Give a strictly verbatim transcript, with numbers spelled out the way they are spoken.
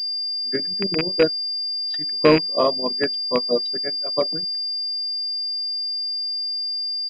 Didn't you know that she took out a mortgage for her second apartment?